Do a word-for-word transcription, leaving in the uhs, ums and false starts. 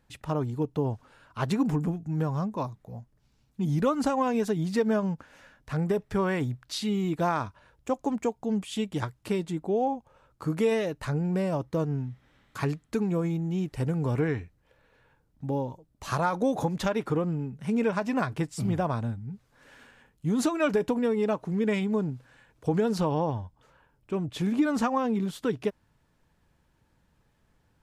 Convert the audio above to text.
십팔억 이것도 아직은 불분명한 것 같고. 이런 상황에서 이재명 당대표의 입지가 조금 조금씩 약해지고 그게 당내 어떤 갈등 요인이 되는 거를 뭐 바라고 검찰이 그런 행위를 하지는 않겠습니다만은 음. 윤석열 대통령이나 국민의힘은 보면서 좀 즐기는 상황일 수도 있겠다.